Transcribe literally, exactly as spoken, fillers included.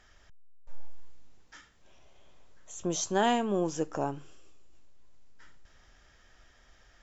смешная музыка